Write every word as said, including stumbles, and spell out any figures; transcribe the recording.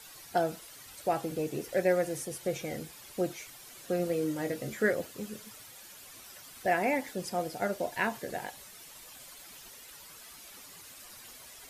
of swapping babies, or there was a suspicion, which clearly might have been true. Mm-hmm. But I actually saw this article after that.